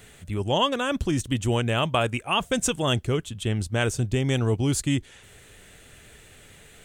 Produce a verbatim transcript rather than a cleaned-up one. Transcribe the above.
You along, and I'm pleased to be joined now by the offensive line coach at James Madison, Damian Wroblewski.